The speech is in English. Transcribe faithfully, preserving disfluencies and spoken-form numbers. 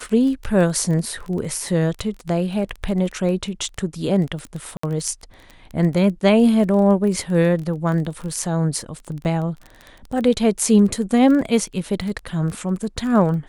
three persons who asserted they had penetrated to the end of the forest, and that they had always heard the wonderful sounds of the bell, but it had seemed to them as if it had come from the town.